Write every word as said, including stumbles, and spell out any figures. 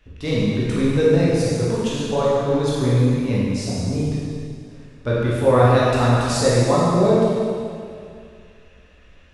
Dinny between the legs of the butcher's boy who was bringing me in some meat. But before I had time to say one word,